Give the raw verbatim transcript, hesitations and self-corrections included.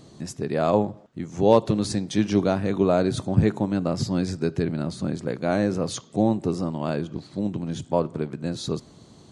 ministerial e voto no sentido de julgar regulares com recomendações e determinações legais as contas anuais do Fundo Municipal de Previdência Social